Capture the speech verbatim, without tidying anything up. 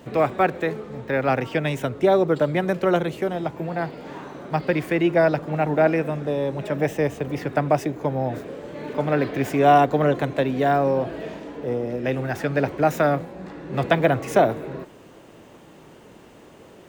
en todas partes, entre las regiones y Santiago, pero también dentro de las regiones, en las comunas más periféricas, las comunas rurales, donde muchas veces servicios tan básicos como, como la electricidad, como el alcantarillado, eh, la iluminación de las plazas no están garantizadas.